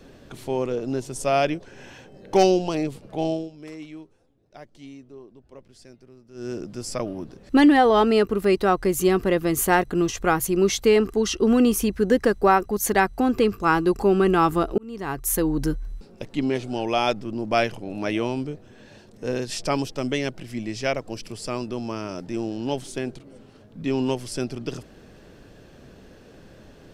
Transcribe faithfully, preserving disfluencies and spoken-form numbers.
que for necessário, com, uma, com um meio aqui do, do próprio centro de, de saúde. Manuel Homem aproveitou a ocasião para avançar que nos próximos tempos o município de Cacoaco será contemplado com uma nova unidade de saúde. Aqui mesmo ao lado, no bairro Mayombe, estamos também a privilegiar a construção de, uma, de um novo centro, de um novo centro de